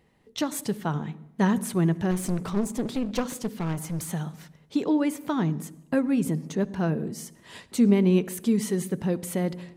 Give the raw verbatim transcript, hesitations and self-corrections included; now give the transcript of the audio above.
Justify. That's when a person constantly justifies himself. He always finds a reason to oppose. Too many excuses, the Pope said,